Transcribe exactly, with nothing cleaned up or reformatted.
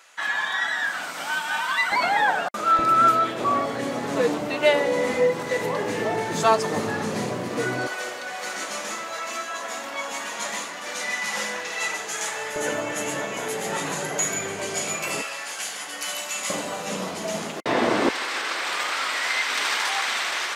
刷子吗？